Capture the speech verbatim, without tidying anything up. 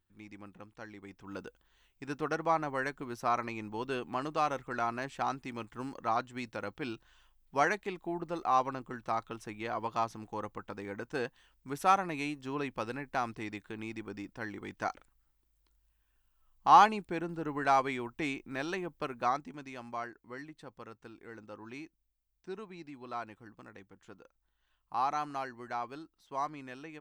நீதிமன்றம் தள்ளி வைத்துள்ளது. இது தொடர்பான வழக்கு விசாரணையின் போது மனுதாரர்களான சாந்தி மற்றும் ராஜ்வி தரப்பில் வழக்கில் கூடுதல் ஆவணங்கள் தாக்கல் செய்ய அவகாசம் கோரப்பட்டதை அடுத்து விசாரணையை ஜூலை பதினெட்டாம் தேதிக்கு நீதிபதி தள்ளி வைத்தார். ஆணி பெருந்திருவிழாவையொட்டி நெல்லையப்பர் காந்திமதி அம்பாள் வெள்ளிச்சப்பரத்தில் எழுந்தருளி திருவீதி உலா நிகழ்வு நடைபெற்றது. ஆறாம் நாள் விழாவில் சுவாமி நெல்லையப்பர்